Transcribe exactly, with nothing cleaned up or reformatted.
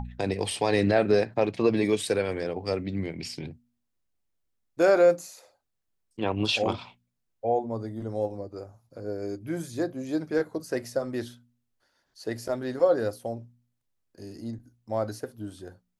Hani Osmaniye nerede? Haritada bile gösteremem yani. O kadar bilmiyorum ismini. Deret. Yanlış mı? Ol, olmadı gülüm, olmadı. Ee, Düzce. Düzce'nin plaka kodu seksen bir. seksen bir il var ya, son e, il maalesef Düzce.